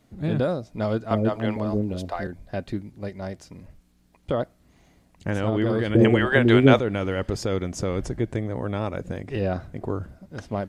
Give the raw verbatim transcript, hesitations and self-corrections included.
Yeah. It does. No, it, I'm, I'm doing well. I'm just tired. Had two late nights, and it's all right. I know we were gonna, and we were gonna do another another episode, and so it's a good thing that we're not. I think. Yeah. I think we're. This might